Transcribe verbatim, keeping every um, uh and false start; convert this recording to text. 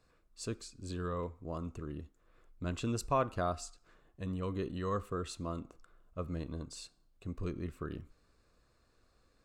six zero one three. Mention this podcast and you'll get your first month of maintenance completely free.